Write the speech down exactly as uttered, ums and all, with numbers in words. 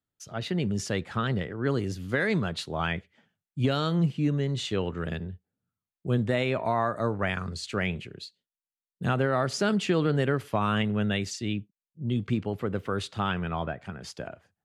I shouldn't even say kind of, it really is very much like young human children when they are around strangers. Now, there are some children that are fine when they see new people for the first time and all that kind of stuff.